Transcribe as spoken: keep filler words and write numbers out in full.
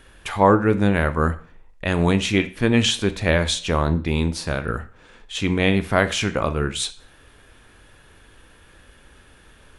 harder than ever, and when she had finished the task John Dean set her, she manufactured others.